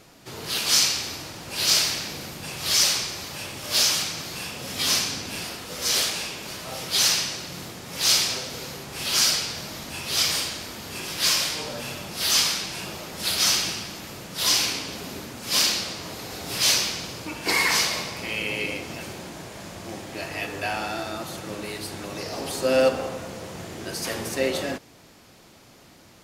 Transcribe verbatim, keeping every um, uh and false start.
Slowly, slowly observe the sensation.